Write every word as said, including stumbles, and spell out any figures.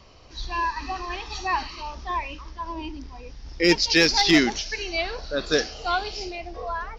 Uh, I don't know anything about, so sorry. I don't know anything for you. It's just huge. It looks pretty new. That's it. It's obviously made of glass.